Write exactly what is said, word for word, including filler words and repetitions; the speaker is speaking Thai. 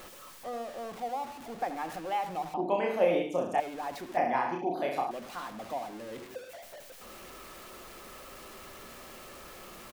เออเออเพราะว่ากูแต่งงานครั้งแรกเนาะกูก็ไม่เคยสนใจลายชุดแต่งงานที่กูเคยขับรถผ่านมาก่อนเลย